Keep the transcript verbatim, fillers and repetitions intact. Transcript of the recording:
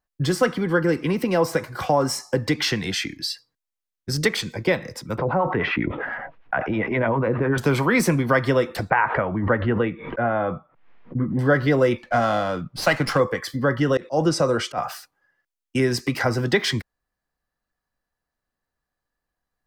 just like you would regulate anything else that could cause addiction issues. Because addiction, again, it's a mental health issue. Uh, you, you know, there's there's a reason we regulate tobacco, we regulate uh, we regulate uh, psychotropics, we regulate all this other stuff, is because of addiction.